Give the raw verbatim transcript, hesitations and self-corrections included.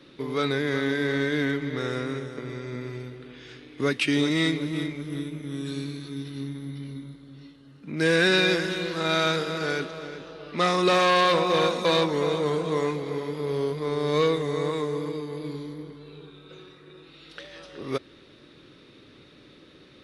من وكيل نعم المولى